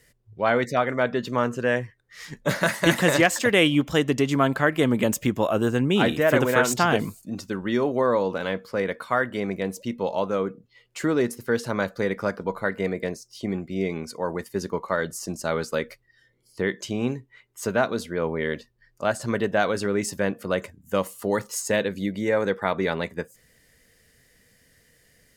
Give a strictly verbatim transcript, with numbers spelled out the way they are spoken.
Why are we talking about Digimon today? Because yesterday you played the Digimon card game against people other than me. I did. For I the went first out into, time. The, into the real world and I played a card game against people, although truly it's the first time I've played a collectible card game against human beings or with physical cards since I was like thirteen. So that was real weird. The last time I did that was a release event for like the fourth set of Yu-Gi-Oh! They're probably on like the